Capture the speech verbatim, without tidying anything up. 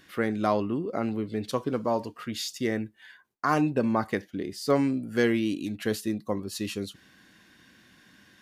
friend Laulu, and we've been talking about the Christian and the marketplace. Some very interesting conversations.